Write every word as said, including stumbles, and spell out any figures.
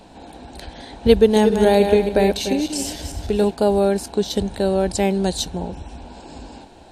ribbon embroidered bed sheets, pillow covers, cushion covers, and much more.